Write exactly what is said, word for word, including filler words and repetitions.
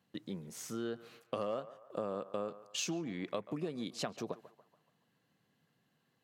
隐私而呃呃疏于而不愿意向主管